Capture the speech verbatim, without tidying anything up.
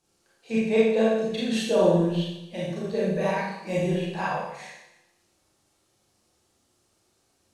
He picked up the two stones and put them back in his pouch.